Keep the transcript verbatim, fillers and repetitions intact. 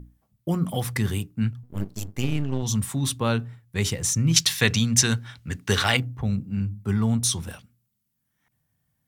unaufgeregten und ideenlosen Fußball, welcher es nicht verdiente, mit drei Punkten belohnt zu werden.